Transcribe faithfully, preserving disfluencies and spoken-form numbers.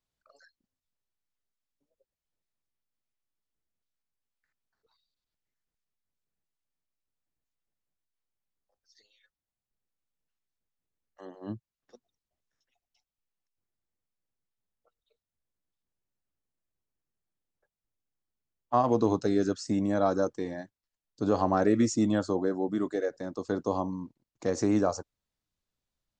हम्म। हाँ वो तो होता ही है, जब सीनियर आ जाते हैं तो जो हमारे भी सीनियर्स हो गए वो भी रुके रहते हैं, तो फिर तो हम कैसे ही जा सकते